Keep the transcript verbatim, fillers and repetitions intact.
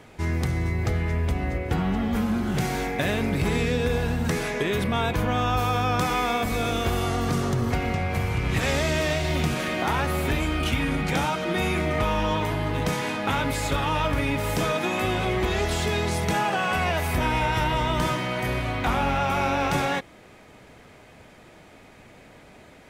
And here is my problem. Hey, I think you got me wrong. I'm sorry for the riches that I found. I